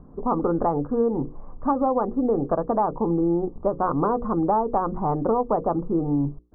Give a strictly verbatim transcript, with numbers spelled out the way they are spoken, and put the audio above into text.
ความรุนแรงขึ้นคาดว่าวันที่หนึ่งกรกฎาคมนี้จะสามารถทำได้ตามแผนโรคประจำถิ่น